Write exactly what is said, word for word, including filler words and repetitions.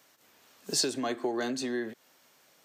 This is Michael Renzi.